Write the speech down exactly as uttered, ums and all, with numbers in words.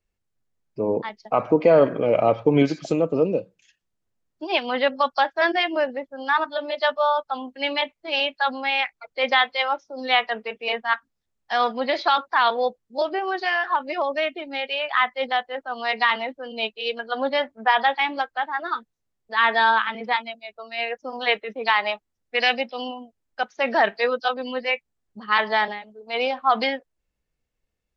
तो अच्छा। आपको क्या, आपको म्यूजिक सुनना पसंद है? नहीं, मुझे प- पसंद है मूवी सुनना। मतलब मैं जब कंपनी में थी तब मैं आते जाते वक्त सुन लिया करती थी ऐसा। अ, मुझे शौक था, वो वो भी मुझे हॉबी हो गई थी मेरी, आते जाते समय गाने सुनने की। मतलब मुझे ज्यादा टाइम लगता था ना, ज्यादा आने जाने में, तो मैं सुन लेती थी गाने। फिर अभी तुम कब से घर पे हो, तो अभी मुझे बाहर जाना है। मेरी हॉबी